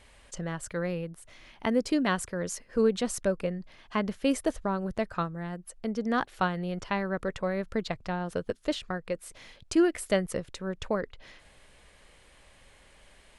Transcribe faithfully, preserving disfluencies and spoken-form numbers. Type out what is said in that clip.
to masquerades, and the two maskers who had just spoken had to face the throng with their comrades and did not find the entire repertory of projectiles at the fish markets too extensive to retort